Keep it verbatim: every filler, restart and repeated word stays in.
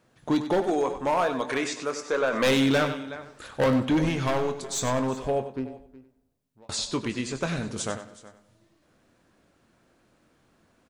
kuid kogu maailma kristlastele, meile on tühihaud saanud hoopis vastupidise tähenduse.